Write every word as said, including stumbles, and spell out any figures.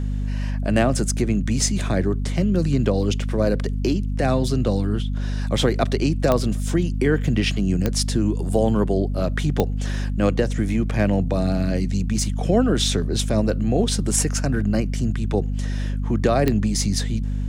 announced it's giving B C Hydro ten million dollars to provide up to eight thousand dollars, or sorry, up to eight thousand free air conditioning units to vulnerable uh, people. Now, a death review panel by the B C Coroner's Service found that most of the six hundred nineteen people who died in B C's heat